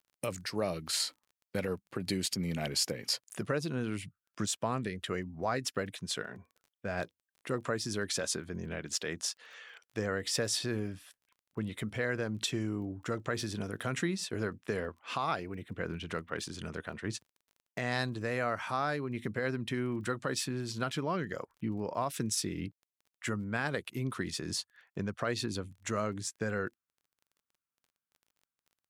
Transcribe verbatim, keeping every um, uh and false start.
of drugs that are produced in the United States. The president is responding to a widespread concern that drug prices are excessive in the United States. They are excessive when you compare them to drug prices in other countries, or they're they're high when you compare them to drug prices in other countries. And they are high when you compare them to drug prices not too long ago. You will often see dramatic increases in the prices of drugs that are